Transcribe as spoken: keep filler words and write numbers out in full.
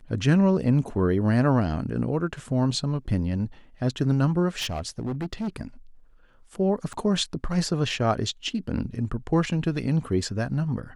A general inquiry ran around in order to form some opinion as to the number of shots that would be taken. For, of course, the price of a shot is cheapened in proportion to the increase of that number.